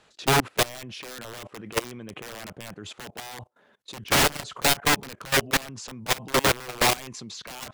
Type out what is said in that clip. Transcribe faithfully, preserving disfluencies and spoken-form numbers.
two fans sharing a love for the game and the Carolina Panthers football. So join us, crack open a cold one, some bubbly, a little wine, some scotch,